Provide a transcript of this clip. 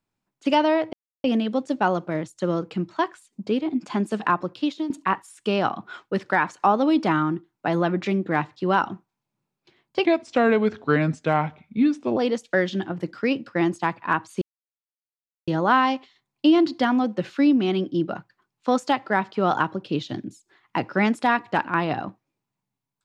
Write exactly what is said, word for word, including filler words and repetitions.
Together, they enable developers to build complex, data-intensive applications at scale with graphs all the way down by leveraging GraphQL. To get started with GrandStack, use the latest version of the Create GrandStack app C L I and download the free Manning ebook, Full Stack GraphQL Applications, at grandstack dot io.